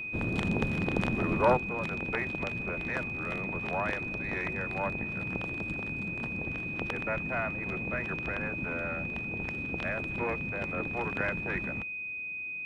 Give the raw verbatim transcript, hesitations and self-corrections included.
But it was also in his basement, the men's room with the Y M C A here in Washington. At that time, he was fingerprinted uh, and booked and the photograph taken.